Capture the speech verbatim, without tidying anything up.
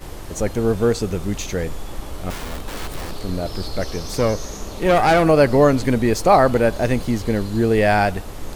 It's like the reverse of the Vooch trade uh, from that perspective. So, you know, I don't know that Gordon's going to be a star, but I, I think he's going to really add